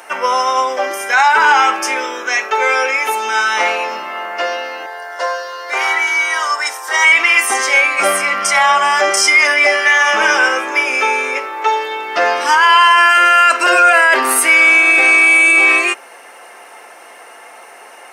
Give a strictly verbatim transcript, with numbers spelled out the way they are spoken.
I won't stop till that girl is mine. Baby, you'll be famous, chase you down until you love me. Paparazzi.